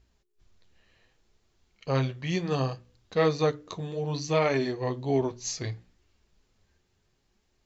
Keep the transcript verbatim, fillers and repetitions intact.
альбина казакмурзаева горцы